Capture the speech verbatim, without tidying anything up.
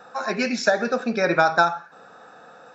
e via di seguito finché è arrivata